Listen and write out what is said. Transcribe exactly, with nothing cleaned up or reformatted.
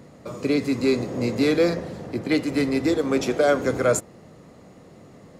Третий день недели, и третий день недели мы читаем как раз